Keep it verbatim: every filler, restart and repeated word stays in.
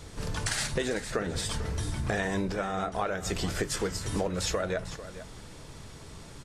He's an extremist, and uh, I don't think he fits with modern Australia.